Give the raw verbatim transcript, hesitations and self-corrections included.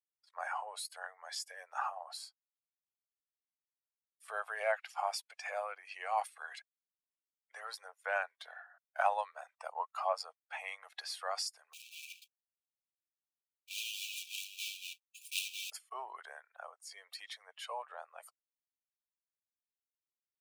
as my host during my stay in the house. For every act of hospitality he offered, there was an event or element that would cause a pang of distrust in me. Food, and I would see him teaching the children, like